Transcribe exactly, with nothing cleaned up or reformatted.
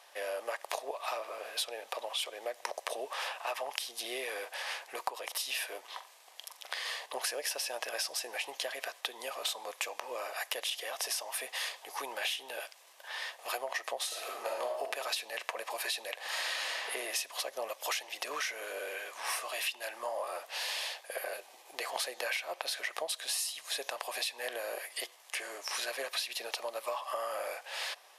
euh, Mac Pro, euh, sur les, pardon, sur les MacBook Pro avant qu'il y ait euh, le correctif. Euh. Donc c'est vrai que ça c'est intéressant, c'est une machine qui arrive à tenir son mode turbo à, à quatre gigahertz et ça en fait du coup une machine vraiment, je pense, maintenant opérationnelle pour les professionnels. Et c'est pour ça que dans la prochaine vidéo, je vous ferai finalement euh, euh, des conseils d'achat, parce que je pense que si vous êtes un professionnel euh, et que vous avez la possibilité notamment d'avoir un, euh,